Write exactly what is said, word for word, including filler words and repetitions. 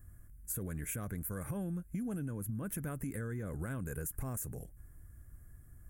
So when you're shopping for a home, you want to know as much about the area around it as possible.